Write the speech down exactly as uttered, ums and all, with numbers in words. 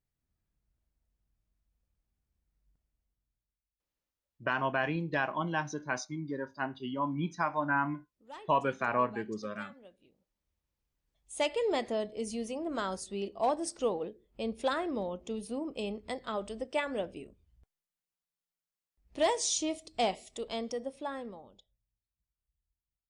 بنابراین در آن لحظه تصمیم گرفتم که یا میتوانم پا به فرار بگذارم. Second method is using the mouse wheel or the scroll in fly mode to zoom in and out of the camera view. Press Shift F to enter the fly mode.